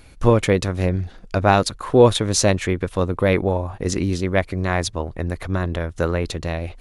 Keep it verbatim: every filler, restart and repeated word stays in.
portrait of him about a quarter of a century before the Great War is easily recognizable in the commander of the later day.